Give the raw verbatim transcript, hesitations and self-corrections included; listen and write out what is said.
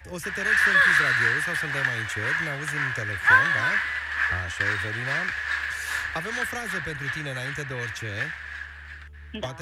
O să te rog să închizi radio sau să-l dai mai încet. Ne auzi în telefon, da? Așa, Evelina. Avem o frază pentru tine înainte de orice. Da. Poate